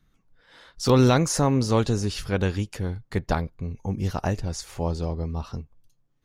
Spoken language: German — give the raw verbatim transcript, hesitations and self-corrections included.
So langsam sollte sich Frederike Gedanken um ihre Altersvorsorge machen.